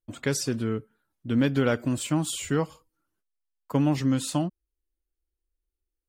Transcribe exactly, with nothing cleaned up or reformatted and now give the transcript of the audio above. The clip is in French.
en tout cas, c'est de, de mettre de la conscience sur comment je me sens